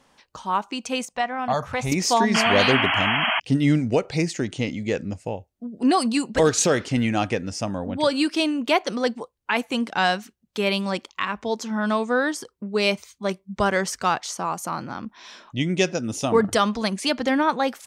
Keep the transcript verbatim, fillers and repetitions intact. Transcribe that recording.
Coffee tastes better on Are a crisp fall morning. Are pastries weather dependent? Can you? What pastry can't you get in the fall? No, you. But, or sorry, can you not get in the summer or winter? Well, you can get them. Like I think of getting like apple turnovers with like butterscotch sauce on them. You can get that in the summer. Or dumplings. Yeah, but they're not like